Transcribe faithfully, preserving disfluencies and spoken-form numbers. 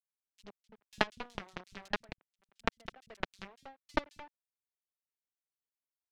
cerca, pero no tan cerca.